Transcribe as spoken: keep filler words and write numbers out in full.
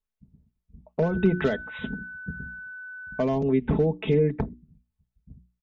All the tracks, along with Who Killed